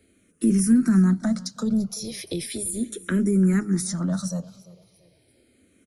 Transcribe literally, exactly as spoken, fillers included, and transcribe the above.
Ils ont un impact cognitif et physique indéniable sur leurs ados.